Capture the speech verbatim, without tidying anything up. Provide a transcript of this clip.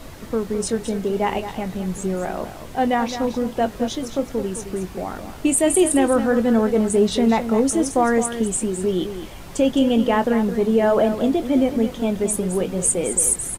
for research and data at Campaign Zero, a national group that pushes for police reform. He says he's never heard of an organization that goes as far as Casey Lee, taking and gathering video and independently canvassing witnesses.